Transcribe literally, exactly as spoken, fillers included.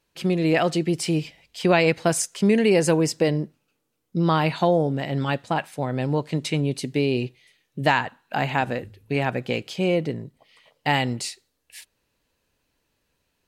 community, L G B T Q I A plus community has always been my home and my platform, and will continue to be that. I have it. We have a gay kid, and and